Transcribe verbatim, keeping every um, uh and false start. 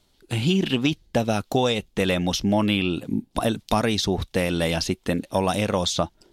hirvittävä koettelemus monille parisuhteille ja sitten olla erossa